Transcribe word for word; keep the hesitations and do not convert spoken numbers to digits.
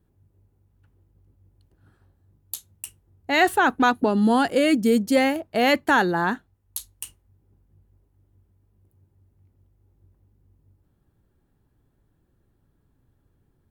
Ẹ̀fà papọ̀ mọ́ èje jẹ́ ẹ̀ẹ́tàlá.